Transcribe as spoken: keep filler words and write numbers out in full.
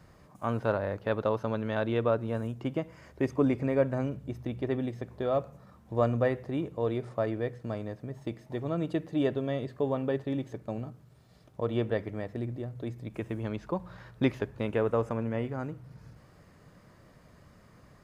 Answer आया। क्या बताओ समझ में आ रही है बात या नहीं? ठीक है, तो इसको लिखने का ढंग इस तरीके से भी लिख सकते हो आप, वन बाई थ्री और ये फाइव एक्स माइनस में सिक्स, देखो ना नीचे थ्री है तो मैं इसको वन बाई थ्री लिख सकता हूँ ना, और ये ब्रैकेट में ऐसे लिख दिया, तो इस तरीके से भी हम इसको लिख सकते हैं। क्या बताओ समझ में आई कहानी?